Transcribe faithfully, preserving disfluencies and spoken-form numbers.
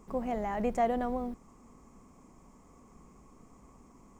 กูเห็นแล้วดีใจด้วยนะมึง